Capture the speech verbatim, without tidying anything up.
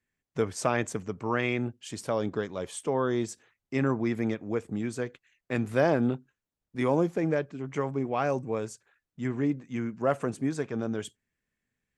the science of the brain. She's telling great life stories, interweaving it with music. And then the only thing that drove me wild was you read, you reference music, and then there's